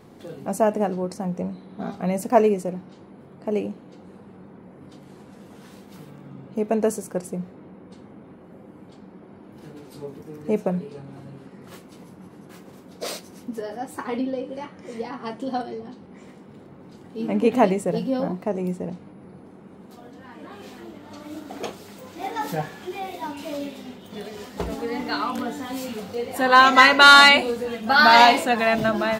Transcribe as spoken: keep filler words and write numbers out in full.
असं हात घाल, बोट सांगते मी. हां, आणि असं खाली घे, जरा खाली घे. हे पण तसंच कर सेम. हे पण जरा साडीला इकडे या हात लावायला. आणखी खाली सर, खाली घे सर. चला बाय बाय बाय सगळ्यांना बाय.